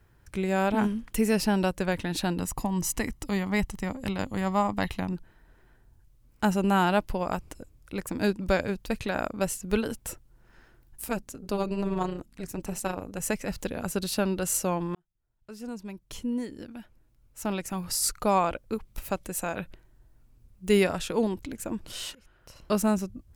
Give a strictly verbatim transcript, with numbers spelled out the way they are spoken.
skulle göra. Mm. Tills jag kände att det verkligen kändes konstigt. Och jag vet att jag, eller, och jag var verkligen alltså nära på att liksom ut, börja utveckla vestibulit. För att då när man liksom testade sex efter det, alltså det kändes som, det kändes som en kniv som liksom skar upp för att det så här, det gör så ont liksom. Shit. Och sen så